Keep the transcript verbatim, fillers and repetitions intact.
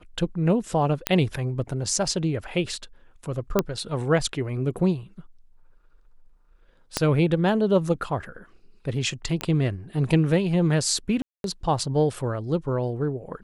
but took no thought of anything but the necessity of haste for the purpose of rescuing the queen. So he demanded of the carter that he should take him in and convey him as speedily as possible for a liberal reward.